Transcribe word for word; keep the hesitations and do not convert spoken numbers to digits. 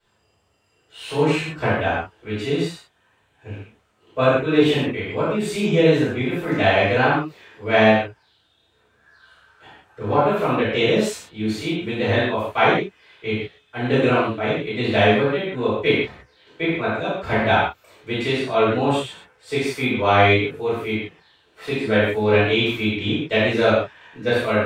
Soshma Khadda, which is percolation pit. What you see here is a beautiful diagram where the water from the terrace, you see with the help of pipe, it underground pipe, it is diverted to a pit. Pit matlab khadda, which is almost six feet wide, four feet, six by four and eight feet deep. That is a just for